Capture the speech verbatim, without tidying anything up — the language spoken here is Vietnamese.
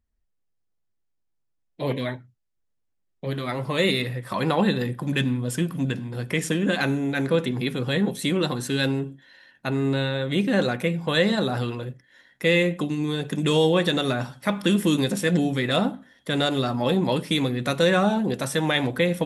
Ôi đồ ăn, ôi đồ ăn Huế thì khỏi nói thì là cung đình và xứ cung đình rồi. Cái xứ đó anh anh có tìm hiểu về Huế một xíu, là hồi xưa anh anh ờ, biết á, là cái Huế á là thường là cái cung ờ, kinh đô á, cho nên là khắp tứ phương người ta sẽ bu về đó. Cho nên là mỗi mỗi khi mà người ta tới đó, người ta sẽ mang một cái